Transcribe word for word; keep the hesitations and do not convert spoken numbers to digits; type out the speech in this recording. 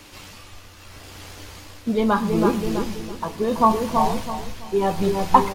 Il est marié à deux enfants et habite